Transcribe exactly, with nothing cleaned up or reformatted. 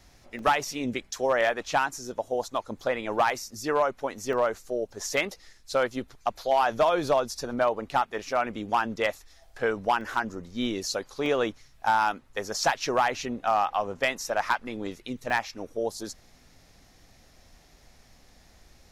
In racing in Victoria, the chances of a horse not completing a race, zero point zero four percent. So if you apply those odds to the Melbourne Cup, there should only be one death per one hundred years. So clearly um, there's a saturation uh, of events that are happening with international horses.